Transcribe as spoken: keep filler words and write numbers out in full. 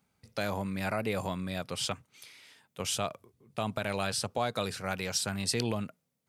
hommia, radiohommia tuossa tuossa tamperelaisessa paikallisradiossa, niin silloin